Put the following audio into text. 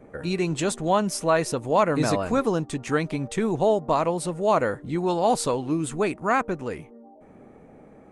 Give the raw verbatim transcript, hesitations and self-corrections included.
Eating just one slice of watermelon is equivalent to drinking two whole bottles of water. You will also lose weight rapidly.